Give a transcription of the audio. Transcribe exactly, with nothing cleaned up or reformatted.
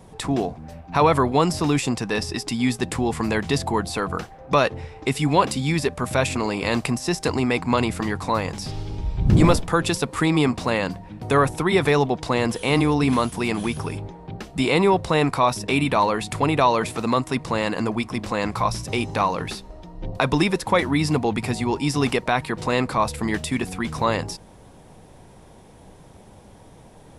tool. However, one solution to this is to use the tool from their Discord server. But if you want to use it professionally and consistently make money from your clients, you must purchase a premium plan. There are three available plans: annually, monthly, and weekly. The annual plan costs eighty dollars, twenty dollars for the monthly plan, and the weekly plan costs eight dollars. I believe it's quite reasonable because you will easily get back your plan cost from your two to three clients.